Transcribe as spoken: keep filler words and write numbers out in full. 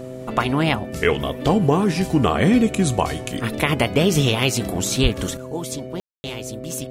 Papai Noel. É o Natal Mágico na Erics Bike. A cada dez reais em concertos ou cinquenta reais em bicicleta.